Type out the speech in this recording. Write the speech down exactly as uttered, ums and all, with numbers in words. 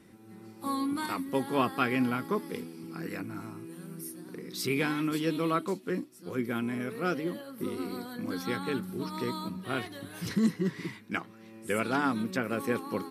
Tampoco apaguen la COPE, vayan a... Eh, sigan oyendo la COPE, oigan el radio y, como decía aquel, busque, compadre. No, de verdad, muchas gracias por